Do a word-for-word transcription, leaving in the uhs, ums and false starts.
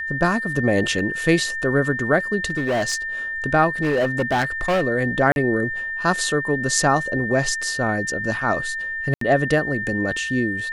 The back of the mansion faced the river directly to the west. The balcony of the back parlor and dining room half-circled the south and west sides of the house, and had evidently been much used.